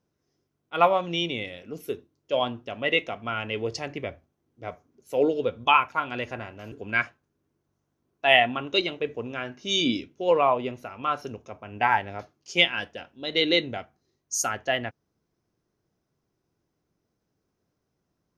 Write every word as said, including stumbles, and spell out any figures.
อัลบั้มนี้เนี่ยรู้สึกจอห์นจะไม่ได้กลับมาในเวอร์ชั่นที่แบบแบบโซโล่แบบบ้าคลั่งอะไรขนาดนั้นผมนะแต่มันก็ยังเป็นผลงานที่พวกเรายังสามารถสนุกกับมันได้นะครับแค่อาจจะไม่ได้เล่นแบบสะใจนะ